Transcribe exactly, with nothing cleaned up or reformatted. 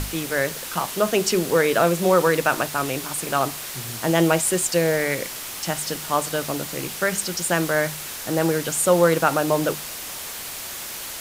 fever, cough, nothing too worried. I was more worried about my family and passing it on. Mm-hmm. And then my sister tested positive on the thirty-first of December, and then we were just so worried about my mum that